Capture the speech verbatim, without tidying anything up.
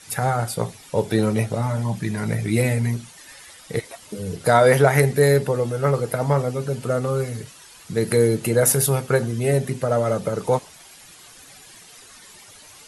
Chazos, opiniones van, opiniones vienen. Este, cada vez la gente, por lo menos lo que estábamos hablando temprano, de, de que quiere hacer sus emprendimientos y para abaratar costos.